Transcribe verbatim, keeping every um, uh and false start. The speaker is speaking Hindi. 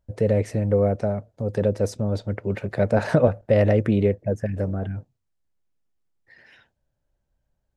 तेरा एक्सीडेंट हुआ था, वो तेरा चश्मा उसमें टूट रखा था और पहला ही पीरियड था शायद हमारा।